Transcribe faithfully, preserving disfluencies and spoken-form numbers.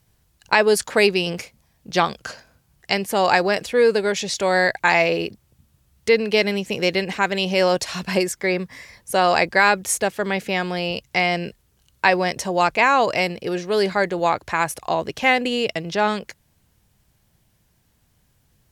I was craving junk. And so I went through the grocery store. I didn't get anything. They didn't have any Halo Top ice cream. So I grabbed stuff for my family and I went to walk out, and it was really hard to walk past all the candy and junk.